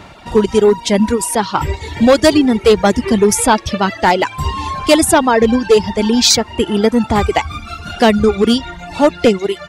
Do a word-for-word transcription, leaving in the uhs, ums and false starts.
ಕುಳಿತಿರೋ ಜನರು ಸಹ ಮೊದಲಿನಂತೆ ಬದುಕಲು ಸಾಧ್ಯವಾಗ್ತಾ ಇಲ್ಲ. ಕೆಲಸ ಮಾಡಲು ದೇಹದಲ್ಲಿ ಶಕ್ತಿ ಇಲ್ಲದಂತಾಗಿದೆ. ಕಣ್ಣು ಉರಿ, ಹೊಟ್ಟೆ ಉರಿ.